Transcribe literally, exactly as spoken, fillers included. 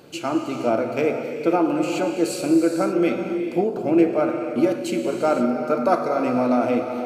शांति कारक है तथा मनुष्यों के संगठन में फूट होने पर यह अच्छी प्रकार मित्रता कराने वाला है।